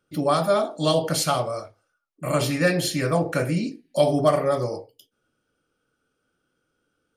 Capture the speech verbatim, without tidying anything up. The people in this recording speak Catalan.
situada l'alcassaba, residència del cadí o governador.